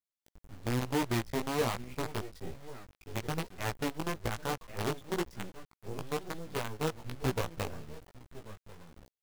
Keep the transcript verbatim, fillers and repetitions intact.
দুর্গ বেছে নিয়ে আসতে হচ্ছে, যেখানে এতগুলো টাকা খরচ করেছি অন্য কোনো জায়গায় ঘুরতে পারতাম।